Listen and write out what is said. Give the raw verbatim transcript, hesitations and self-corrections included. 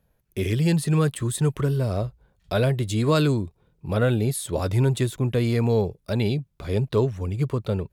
"Alien" cinema చూసినప్పుడల్లా అలాంటి జీవాలు మనల్ని స్వాధీనం చేసుకుంటాయేమో అని భయంతో వణికిపోతాను.